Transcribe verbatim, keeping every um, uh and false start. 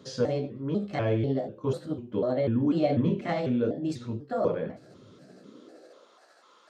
essere mica il costruttore, lui è mica il distruttore.